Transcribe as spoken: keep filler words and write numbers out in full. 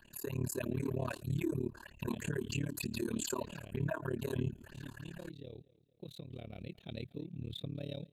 things that we want you and encourage you to do. So remember again. Bây giờ có xong là này thà này cứ nụ xong này nhau